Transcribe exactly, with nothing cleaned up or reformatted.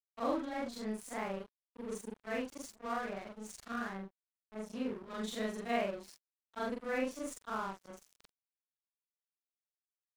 Old legends say he was the greatest warrior of his time, as you, Monsieur Gervais, are the greatest artist.